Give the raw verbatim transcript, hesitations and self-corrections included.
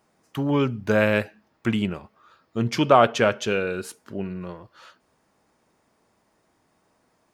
destul de plină, în ciuda a ceea ce spun